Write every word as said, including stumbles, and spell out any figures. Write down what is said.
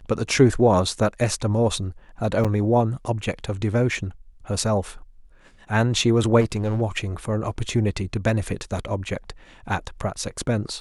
but the truth was that Esther Mawson had only one object of devotion, herself, and she was waiting and watching for an opportunity to benefit that object at Pratt's expense.